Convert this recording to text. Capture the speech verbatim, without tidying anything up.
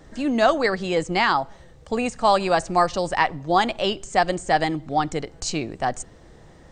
If you know where he is now, please call U S Marshals at one eight seven seven wanted two. That's